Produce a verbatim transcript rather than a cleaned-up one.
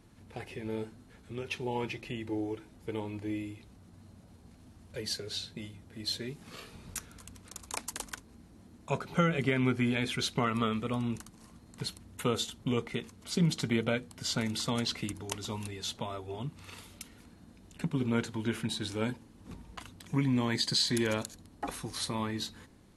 pack in a, a much larger keyboard than on the Asus E P C. I'll compare it again with the Acer Aspire Man, but on this first look it seems to be about the same size keyboard as on the Aspire one. A couple of notable differences though. Really nice to see a, a full-size